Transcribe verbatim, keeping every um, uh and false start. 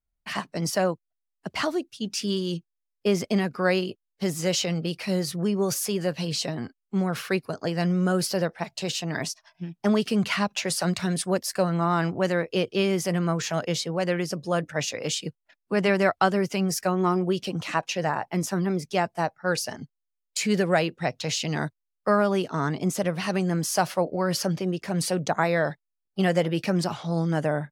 happen. So a pelvic P T is in a great position because we will see the patient more frequently than most other practitioners. Mm-hmm. And we can capture sometimes what's going on, whether it is an emotional issue, whether it is a blood pressure issue, whether there are other things going on, we can capture that and sometimes get that person to the right practitioner early on instead of having them suffer or something becomes so dire, you know, that it becomes a whole nother